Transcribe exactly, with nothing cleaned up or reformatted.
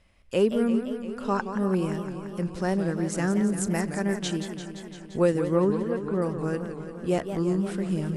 Abram caught Maria and planted a resounding smack on her cheek, where the roses of girlhood yet bloomed for him.